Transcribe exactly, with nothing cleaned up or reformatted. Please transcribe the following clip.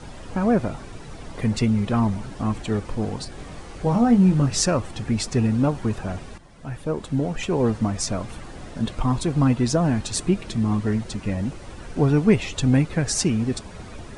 However, continued Armand after a pause, while I knew myself to be still in love with her, I felt more sure of myself, and part of my desire to speak to Marguerite again was a wish to make her see that